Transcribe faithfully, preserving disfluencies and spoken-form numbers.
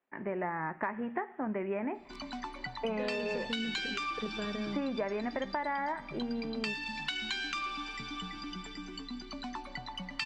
de la cajita donde viene. Eh, sí, ya viene preparada y